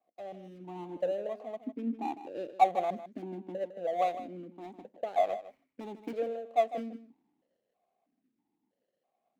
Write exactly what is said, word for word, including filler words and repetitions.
Eh, bueno, a mí también me gusta mucho pintar. Eh, algunas veces me gusta hacer la web, no puedo hacer cuadros, pero es que yo no casi